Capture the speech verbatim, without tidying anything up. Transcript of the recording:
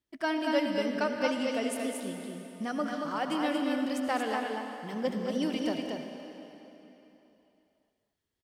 ರಾಜಕಾರಣಿಗಳು ಬೆಂಕಾಕ್ಗಳಿಗೆ ಕಳಿಸ್ಲಿಕ್ಕೆ ನಮಗ ಹಾದಿ ನಡು ನಿಂದ್ರಿಸ್ತಾರಲ್ಲ, ನಂಗದು ಮೈಯುರಿತದ.